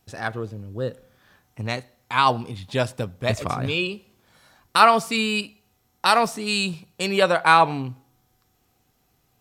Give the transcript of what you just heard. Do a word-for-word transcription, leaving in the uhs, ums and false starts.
Afterwards in the Whip. And that album is just the best. To me, I don't see I don't see any other album